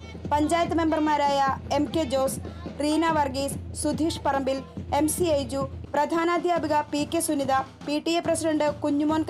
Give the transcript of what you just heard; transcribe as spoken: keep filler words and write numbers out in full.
പഞ്ചായത്ത് മെമ്പർമാരായ M K Jose, Reena Varghese, Sudheesh Parambil, M C Aiju, പ്രധാനാധ്യാപിക P K Sunitha, P T A president Kunjumon